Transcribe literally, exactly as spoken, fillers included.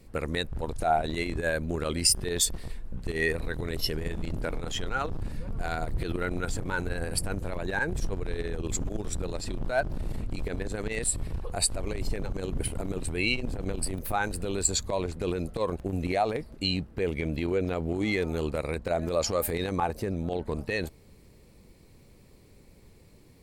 permet portar a Lleida muralistes de reconeixement internacional eh, que durant una setmana estan treballant sobre els murs de la ciutat i que a més a més estableixen amb, el, amb els veïns, amb els infants de les escoles de l'entorn un diàleg i pel que em diuen avui en el darrer tram de la seva feina marxen molt contents.